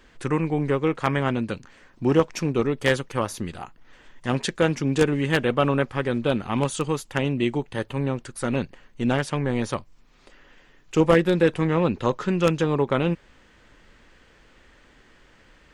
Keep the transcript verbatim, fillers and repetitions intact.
드론 공격을 감행하는 등 무력 충돌을 계속해왔습니다. 양측 간 중재를 위해 레바논에 파견된 아모스 호스타인 미국 대통령 특사는 이날 성명에서 조 바이든 대통령은 더 큰 전쟁으로 가는